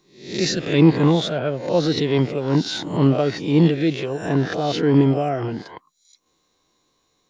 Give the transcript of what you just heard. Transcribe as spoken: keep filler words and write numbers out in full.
Discipline can also have a positive influence on both the individual and classroom environment.